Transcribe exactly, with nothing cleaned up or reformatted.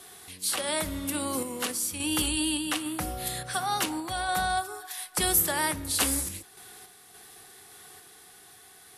深入我心。哦，就算是